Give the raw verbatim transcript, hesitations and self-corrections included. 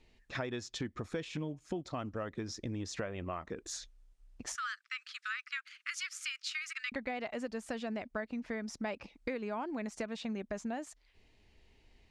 caters to professional full-time brokers in the Australian markets. Excellent. Thank you, Blake. Now, as you've said, choosing an aggregator is a decision that broking firms make early on when establishing their business.